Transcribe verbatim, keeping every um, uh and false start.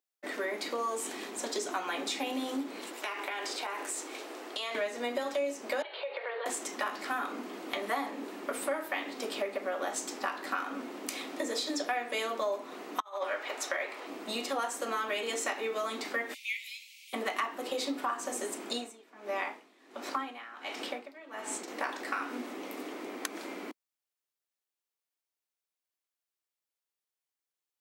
Career tools such as online training, background checks, and resume builders, go to caregiver list dot com and then refer a friend to caregiver list dot com. Positions are available all over Pittsburgh. You tell us the mile radius that you're willing to work for, and the application process is easy from there. Apply now at caregiver list dot com.